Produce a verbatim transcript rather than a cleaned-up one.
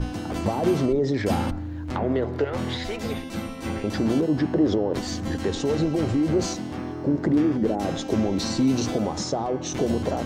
há vários meses já, aumentando significativamente o número de prisões de pessoas envolvidas com crimes graves, como homicídios, como assaltos, como tráfico.